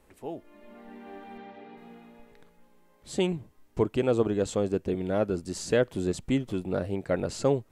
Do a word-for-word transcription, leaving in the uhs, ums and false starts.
Vou? Sim, porque nas obrigações determinadas de certos espíritos na reencarnação,